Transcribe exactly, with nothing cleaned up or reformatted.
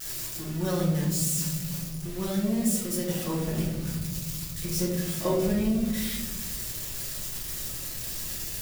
Willingness. Willingness is an opening. It's an opening